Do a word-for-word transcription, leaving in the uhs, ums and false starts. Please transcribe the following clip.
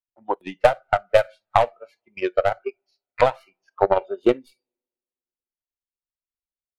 comoditat envers altres quimioteràpics clàssics com els agents